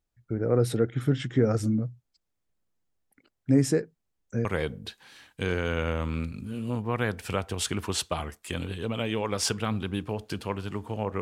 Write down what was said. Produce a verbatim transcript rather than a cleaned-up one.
Böyle ara sıra küfür çıkıyor ağzından. Neyse. Eh. Rädd. Uh, var rädd för att jag skulle få sparken. Jag menar, jag och Lasse Brandeby på åttiotalet i lokalradion.